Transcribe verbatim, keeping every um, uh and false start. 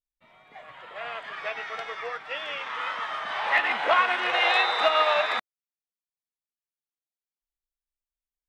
The pass intended for number fourteen, and he got it in the end zone.